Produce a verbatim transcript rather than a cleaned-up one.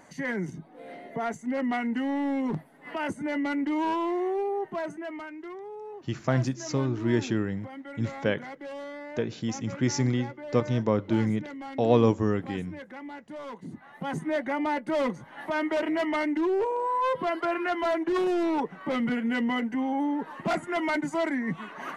Pasne Mandu, Pasne Mandu, Pasne Mandu. He finds it so reassuring, in fact, that he is increasingly talking about doing it all over again. Pasne Gama Talks, Pamberne Mandu, Pamberne Mandu, Pamberne Mandu, Pasne Mandu, sorry.